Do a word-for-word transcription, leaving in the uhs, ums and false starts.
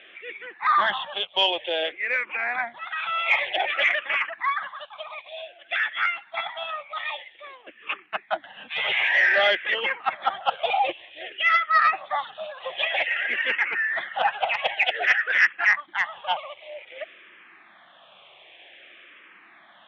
Where's the pit bull attack? Get up, Tyler. Rifle.